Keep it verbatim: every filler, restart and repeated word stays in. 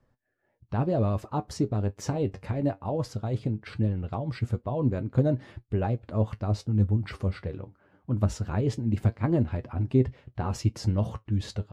Da wir aber auf absehbare Zeit keine ausreichend schnellen Raumschiffe bauen werden können, bleibt auch das nur eine Wunschvorstellung. Und was Reisen in die Vergangenheit angeht, da sieht's noch düsterer